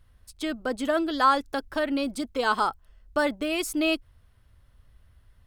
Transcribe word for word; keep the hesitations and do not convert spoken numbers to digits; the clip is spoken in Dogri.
च बजरंग लाल तखर ने जित्तेआ हा, पर देस ने